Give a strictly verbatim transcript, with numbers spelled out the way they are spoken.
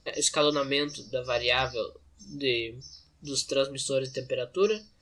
escalonamento da variável de, dos transmissores de temperatura.